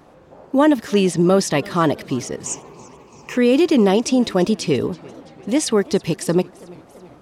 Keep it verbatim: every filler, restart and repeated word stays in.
one of Klee's most iconic pieces. Created in nineteen twenty-two, this work depicts a